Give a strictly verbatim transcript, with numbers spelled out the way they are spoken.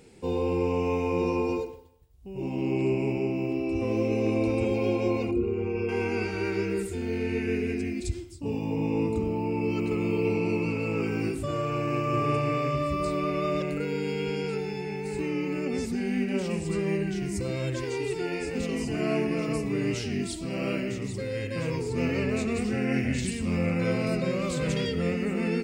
She's